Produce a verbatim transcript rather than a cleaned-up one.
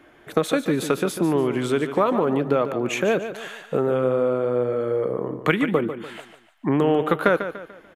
на сайты, и, соответственно, ну, за рекламу они, да, получают э, прибыль, но какая